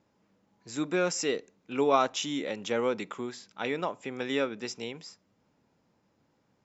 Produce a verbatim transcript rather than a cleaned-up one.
Zubir Said Loh Ah Chee and Gerald De Cruz are you not familiar with these names